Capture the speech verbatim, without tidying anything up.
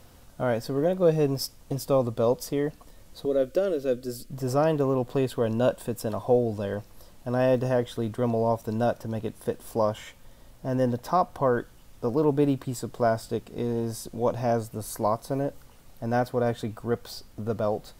Alright, so we're going to go ahead and install the belts here. So what I've done is I've des designed a little place where a nut fits in a hole there, and I had to actually Dremel off the nut to make it fit flush. And then the top part, the little bitty piece of plastic, is what has the slots in it, and that's what actually grips the belt.